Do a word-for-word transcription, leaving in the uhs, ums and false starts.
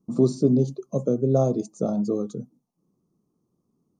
wusste nicht, ob er beleidigt sein sollte.